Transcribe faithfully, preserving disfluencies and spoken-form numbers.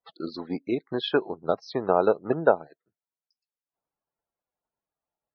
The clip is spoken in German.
sowie ethnische und nationale Minderheiten.